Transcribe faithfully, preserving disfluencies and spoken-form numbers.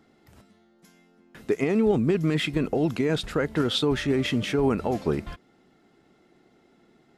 The annual Mid-Michigan Old Gas Tractor Association Show in Oakley